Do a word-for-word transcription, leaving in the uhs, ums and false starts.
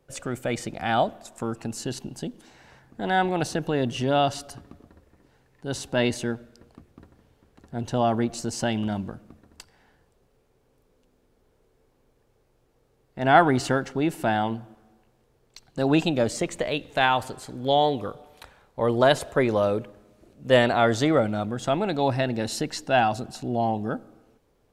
screw facing out for consistency. And now I'm going to simply adjust the spacer until I reach the same number. In our research, we've found that we can go six to eight thousandths longer or less preload than our zero number. So I'm going to go ahead and go six thousandths longer.